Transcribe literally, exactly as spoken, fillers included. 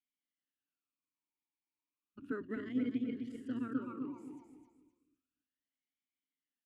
a variety of sorrows,